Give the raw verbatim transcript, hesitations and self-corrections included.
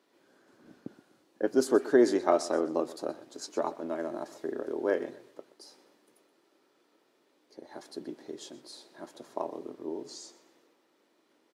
If this were Crazy House, I would love to just drop a knight on f three right away, but okay, have to be patient, have to follow the rules.